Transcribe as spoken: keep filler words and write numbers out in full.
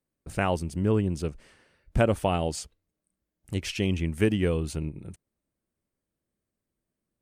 thousands, millions of pedophiles exchanging videos and